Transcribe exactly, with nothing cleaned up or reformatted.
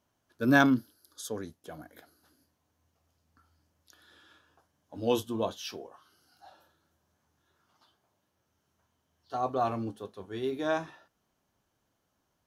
de nem szorítja meg. A mozdulatsor. Táblára mutat a vége.